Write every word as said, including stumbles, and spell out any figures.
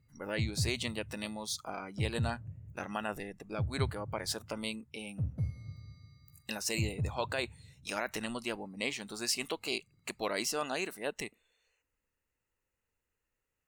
¿verdad? U S Agent. Ya tenemos a Yelena, la hermana de, de Black Widow, que va a aparecer también en, en la serie de, de Hawkeye. Y ahora tenemos The Abomination. Entonces siento que, que por ahí se van a ir, fíjate.